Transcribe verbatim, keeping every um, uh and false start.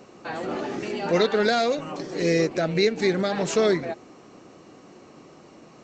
Por otro lado, eh, también firmamos hoy